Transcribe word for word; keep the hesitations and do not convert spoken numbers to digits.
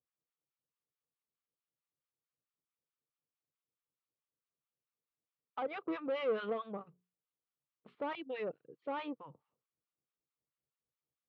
아니요. 그냥 매일 연락 막 사이버요 사이버.